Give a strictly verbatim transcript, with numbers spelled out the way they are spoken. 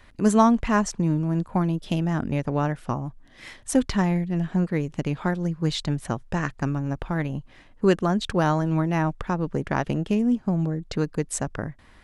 It was long past noon when Corny came out near the waterfall, so tired and hungry that he heartily wished himself back among the party, who had lunched well and were now probably driving gaily homeward to a good supper.